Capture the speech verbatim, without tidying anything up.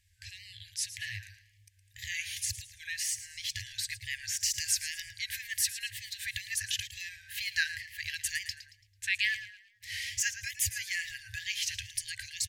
kommen, um zu bleiben. Rechtspopulisten nicht ausgebremst. Das waren Informationen von Sophie Tonges in Stockholm. Vielen Dank für Ihre Zeit. Sehr gerne. Seit bald zwei Jahren berichtet unsere Korrespondentin